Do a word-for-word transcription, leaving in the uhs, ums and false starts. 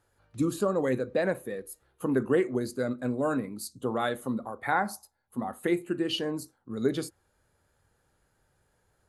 Do so in a way that benefits from the great wisdom and learnings derived from our past, from our faith traditions, religious